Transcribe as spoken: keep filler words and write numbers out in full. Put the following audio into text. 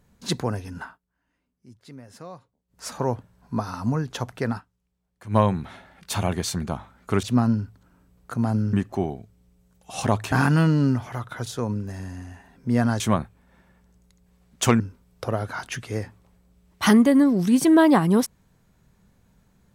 보내겠나. 이쯤에서 서로 마음을 접게나. 그 마음 잘 알겠습니다. 그렇지만 그만 믿고 허락해. 나는 허락할 수 없네. 미안하지만 절 돌아가 주게. 반대는 우리 집만이 아니었.